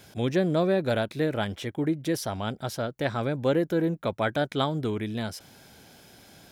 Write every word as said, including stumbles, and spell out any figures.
म्हज्या नव्या घरांतले रांदचे कुडींत जें सामान आसा तें हांवें बरे तरेन कपाटांत लावन दवरिल्लें आसा.